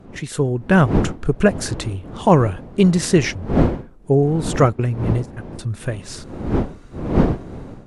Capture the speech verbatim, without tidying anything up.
She saw doubt, perplexity, horror, indecision, all struggling in his handsome face.